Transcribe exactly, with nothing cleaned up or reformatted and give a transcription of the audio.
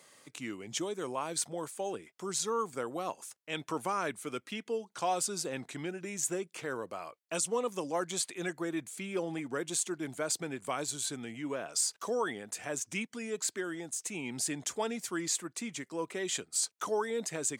you enjoy their lives more fully, preserve their wealth, and provide for the people, causes, and communities they care about. As one of the largest integrated fee-only registered investment advisors in the U S, Corient has deeply experienced teams in twenty-three strategic locations. Corient has